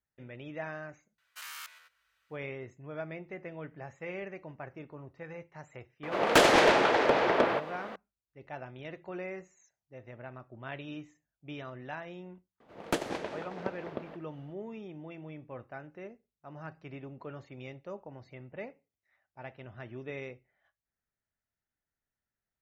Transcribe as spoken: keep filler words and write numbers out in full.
Bienvenidas. Pues nuevamente tengo el placer de compartir con ustedes esta sección de yoga de cada miércoles desde Brahma Kumaris, vía online. Hoy vamos a ver un título muy, muy, muy importante. Vamos a adquirir un conocimiento, como siempre, para que nos ayude